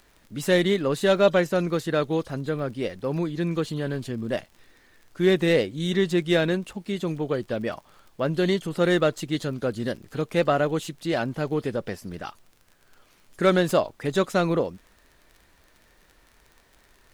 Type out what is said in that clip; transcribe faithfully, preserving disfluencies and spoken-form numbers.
미사일이 러시아가 발사한 것이라고 단정하기에 너무 이른 것이냐는 질문에 그에 대해 이의를 제기하는 초기 정보가 있다며 완전히 조사를 마치기 전까지는 그렇게 말하고 싶지 않다고 대답했습니다. 그러면서 궤적상으로